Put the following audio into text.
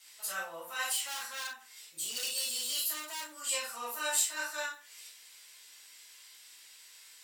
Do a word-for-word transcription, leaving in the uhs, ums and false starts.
Całować, haha, dzieje, dzieje, co tam buzie chowasz, haha.